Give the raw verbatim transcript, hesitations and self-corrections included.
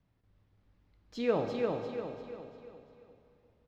就